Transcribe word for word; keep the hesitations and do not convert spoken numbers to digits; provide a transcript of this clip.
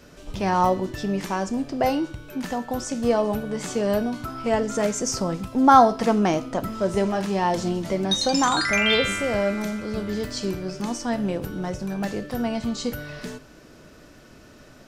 que é algo que me faz muito bem, então consegui ao longo desse ano realizar esse sonho. Uma outra meta, fazer uma viagem internacional. Então esse ano um dos objetivos, não só é meu, mas do meu marido também, a gente